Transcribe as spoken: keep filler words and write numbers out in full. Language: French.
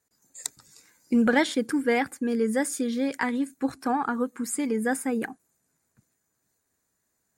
Une brèche est ouverte mais les assiégés arrivent pourtant à repousser les assaillants.